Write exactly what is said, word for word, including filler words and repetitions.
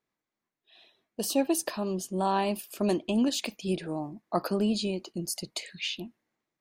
The service comes live from an English cathedral or collegiate institution.